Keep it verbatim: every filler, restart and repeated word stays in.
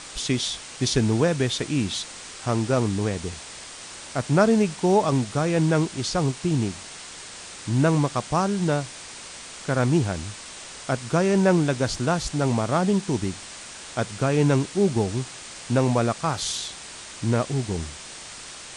nineteen six hanggang nine. At narinig ko ang gaya ng isang tinig ng makapal na karamihan at gaya ng lagaslas ng maraming tubig at gaya ng ugong ng malakas na ugong.